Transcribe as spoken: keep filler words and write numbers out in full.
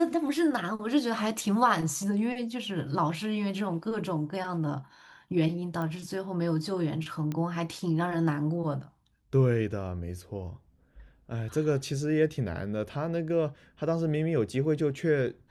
但不是难，我就觉得还挺惋惜的，因为就是老是因为这种各种各样的原因，导致最后没有救援成功，还挺让人难过的。对的，没错。哎，这个其实也挺难的。他那个，他当时明明有机会，就却